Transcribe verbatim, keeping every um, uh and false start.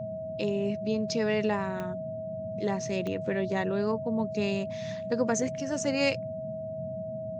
Es bien chévere la, la serie, pero ya luego como que lo que pasa es que esa serie